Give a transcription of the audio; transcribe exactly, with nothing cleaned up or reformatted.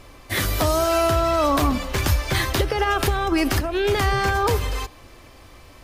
Oh, look at how far we've come now.